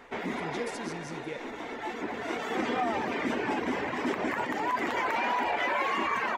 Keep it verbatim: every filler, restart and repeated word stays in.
you can just as easy get